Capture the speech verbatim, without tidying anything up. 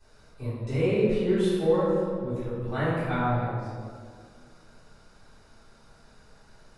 And day peers forth with her blank eyes.